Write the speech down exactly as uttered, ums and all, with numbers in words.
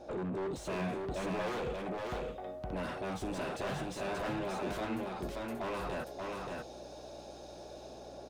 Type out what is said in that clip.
untuk saya saya nah langsung saja saya akan melakukan melakukan olah data olah data